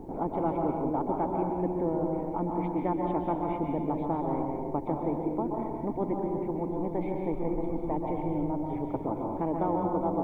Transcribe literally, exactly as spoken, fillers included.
același lucru. Atâta timp cât am câștigat și acasă și în deplasare cu această echipă, nu pot decât să fiu mulțumită și să-i felicit pe acești minunați jucători, care dau încă o dată